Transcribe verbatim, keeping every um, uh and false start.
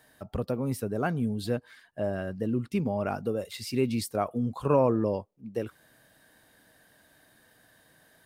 protagonista della news eh, dell'ultima ora, dove ci si registra un crollo del